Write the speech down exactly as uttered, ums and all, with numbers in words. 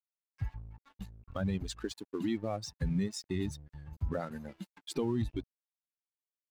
My name is Christopher Rivas, and this is Brown Enough. Stories with